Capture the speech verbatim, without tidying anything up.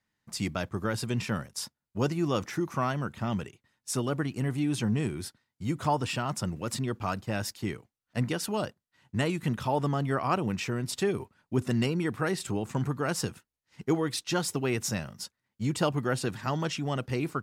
To you by Progressive Insurance. Whether you love true crime or comedy, celebrity interviews or news, you call the shots on what's in your podcast queue. And guess what? Now you can call them on your auto insurance too with the Name Your Price tool from Progressive. It works just the way it sounds. You tell Progressive how much you want to pay for